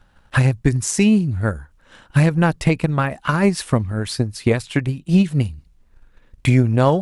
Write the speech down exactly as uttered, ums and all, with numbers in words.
I have been seeing her. I have not taken my eyes from her since yesterday evening. Do you know